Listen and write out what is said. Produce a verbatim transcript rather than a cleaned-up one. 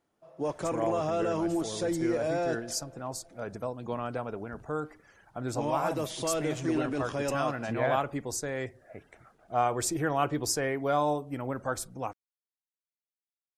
وكره لهم السيئات ووعد الصالحين بالخيرات. And I know a lot of people say, uh, we're hearing a lot of people say, well, you know, Winter Park's a lot